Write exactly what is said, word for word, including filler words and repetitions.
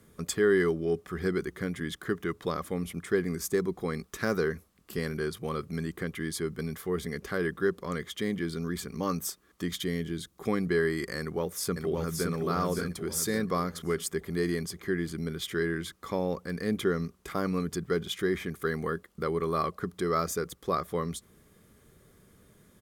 Ontario will prohibit the country's crypto platforms from trading the stablecoin Tether. Canada is one of many countries who have been enforcing a tighter grip on exchanges in recent months. The exchanges Coinberry and Wealthsimple have been allowed into a sandbox which the Canadian Securities Administrators call an interim, time-limited registration framework that would allow crypto assets platforms